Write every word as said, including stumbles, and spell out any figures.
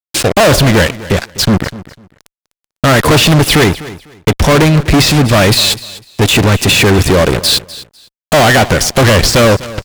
say, oh, it's going to be great. Yeah, it's going to be great. All right, question number three. A parting piece of advice that you'd like to share with the audience. Oh, I got this. Okay, so